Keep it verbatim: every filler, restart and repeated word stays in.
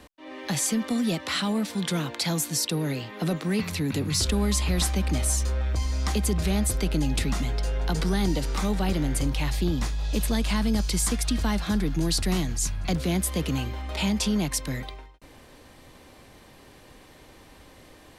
A simple yet powerful drop tells the story of a breakthrough that restores hair's thickness. It's advanced thickening treatment, a blend of provitamins and caffeine. It's like having up to sixty-five hundred more strands. Advanced thickening, Pantene Expert.